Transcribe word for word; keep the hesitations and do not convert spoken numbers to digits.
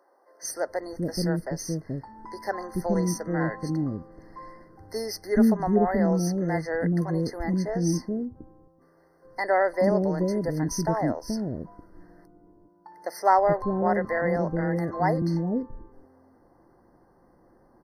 slip beneath the surface, becoming fully submerged. These beautiful memorials measure twenty-two inches and are available in two different styles. The flower water burial urn in white